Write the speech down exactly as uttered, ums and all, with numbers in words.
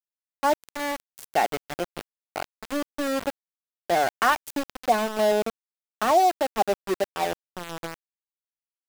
That is YouTube. They're at download. I also have a few that I